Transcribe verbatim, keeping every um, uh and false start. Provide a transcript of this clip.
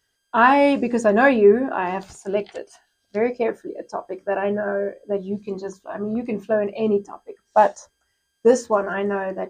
I, because I know you, I have selected very carefully a topic that I know that you can just, I mean, you can flow in any topic, but this one I know that